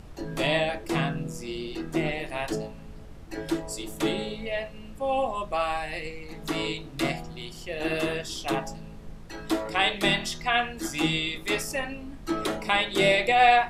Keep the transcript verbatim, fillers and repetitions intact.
Wer kann sie erraten? Sie fliehen vorbei wie nächtliche Schatten. Kein Mensch kann sie wissen, kein Jäger